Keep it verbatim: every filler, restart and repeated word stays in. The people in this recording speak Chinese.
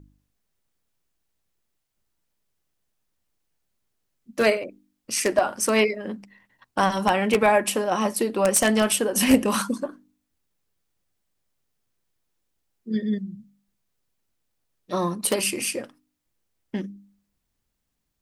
对，是的，所以，嗯，反正这边儿吃的还最多，香蕉吃的最多。嗯嗯嗯，确实是，嗯。